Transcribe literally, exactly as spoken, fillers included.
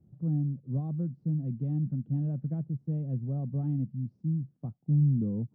Robertson again from Canada. I forgot to say as well, Brian, if you see Facundo